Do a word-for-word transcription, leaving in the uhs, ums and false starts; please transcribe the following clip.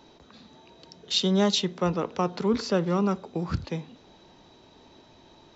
щенячий патруль совенок ух ты